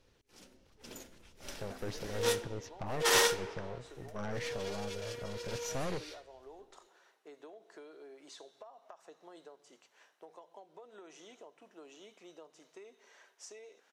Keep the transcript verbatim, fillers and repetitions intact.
Que é um personagem principal, que é o Marshall lá da, da outra série. Et donc, euh, ils ne sont pas parfaitement identiques. Donc, en, en bonne logique, en toute logique, l'identité, c'est